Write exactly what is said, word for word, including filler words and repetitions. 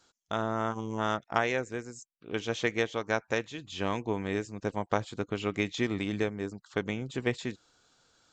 Ah, aí às vezes eu já cheguei a jogar até de jungle mesmo. Teve uma partida que eu joguei de Lilia mesmo, que foi bem divertido.